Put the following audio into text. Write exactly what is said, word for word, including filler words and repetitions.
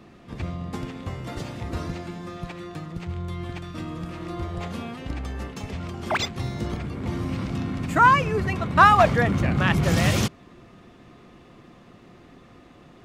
Try using the power drencher, Master Eddie.